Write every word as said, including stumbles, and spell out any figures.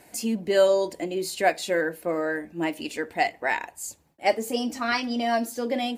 to build a new structure for my future pet rats. At the same time, you know, I'm still going to